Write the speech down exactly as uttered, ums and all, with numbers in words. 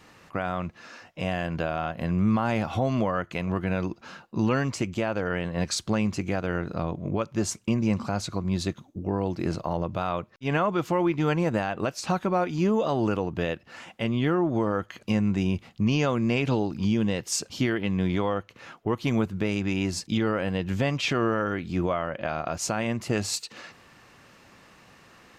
background and uh, and my homework, and we're going to learn together and, and explain together uh, what this Indian classical music world is all about. You know, before we do any of that, let's talk about you a little bit and your work in the neonatal units here in New York, working with babies. You're an adventurer. You are a, a scientist.